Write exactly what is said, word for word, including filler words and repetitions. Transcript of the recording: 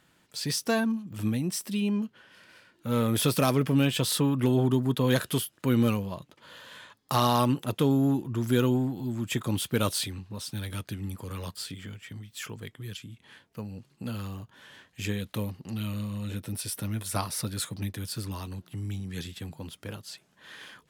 systém, v mainstream. My jsme strávili poměrně času dlouhou dobu toho, jak to pojmenovat. A, a tou důvěrou vůči konspiracím, vlastně negativní korelací, že čím víc člověk věří tomu, že je to, že ten systém je v zásadě schopný ty věci zvládnout, tím méně věří těm konspiracím.